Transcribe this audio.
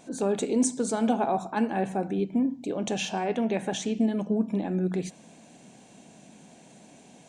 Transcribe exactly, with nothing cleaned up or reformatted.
sollte insbesondere auch Analphabeten die Unterscheidung der verschiedenen Routen ermöglichen.